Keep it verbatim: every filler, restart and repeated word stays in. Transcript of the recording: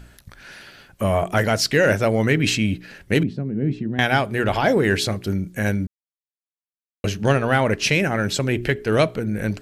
uh, I got scared. I thought, well, maybe she, maybe somebody, maybe she ran out near the highway or something and was running around with a chain on her, and somebody picked her up and, and